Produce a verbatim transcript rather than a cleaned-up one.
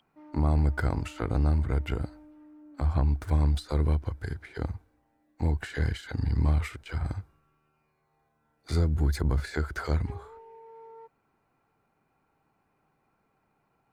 मामकं शरणं व्रज अहं त्वां सर्वपापेभ्यो мокшайшими ма шучха. Забудь обо всех дхармах.